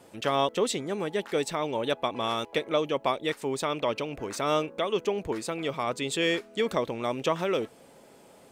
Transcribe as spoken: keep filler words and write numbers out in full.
唔錯，早前因為一句抄我一百萬，激嬲咗百億富三代鍾培生，搞到鍾培生要下戰書，要求同林作喺雷。